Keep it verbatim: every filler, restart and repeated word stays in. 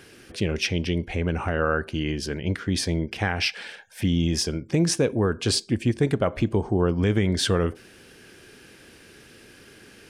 you know, changing payment hierarchies and increasing cash fees and things that were just, if you think about people who are living sort of